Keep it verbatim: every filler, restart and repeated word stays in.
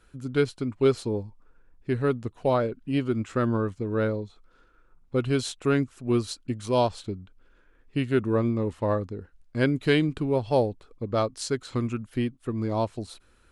The distant whistle. He heard the quiet, even tremor of the rails. But his strength was exhausted. He could run no farther, and came to a halt about six hundred feet from the awful